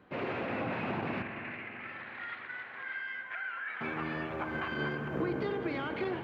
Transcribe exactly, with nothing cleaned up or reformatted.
We did it, Bianca!